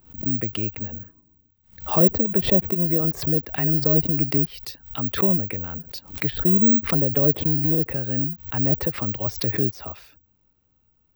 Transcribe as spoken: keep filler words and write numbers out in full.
begegnen. Heute beschäftigen wir uns mit einem solchen Gedicht, Am Turme genannt, geschrieben von der deutschen Lyrikerin Annette von Droste-Hülshoff.